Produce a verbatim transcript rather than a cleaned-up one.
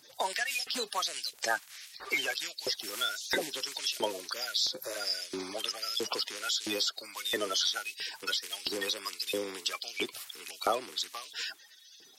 o encara hi ha qui el posa en dubte? Hi ha qui ho qüestiona. Tots en coneixem algun cas. Eh, moltes vegades es qüestiona si és convenient o necessari destinar uns diners a mantenir un mitjà públic, local, municipal,